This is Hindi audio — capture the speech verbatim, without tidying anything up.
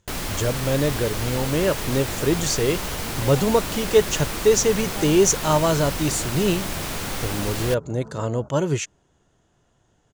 जब मैंने गर्मियों में अपने फ्रिज से मधुमक्खी के छत्ते से भी तेज आवाज आती सुनी तो मुझे अपने कानों पर विश्वास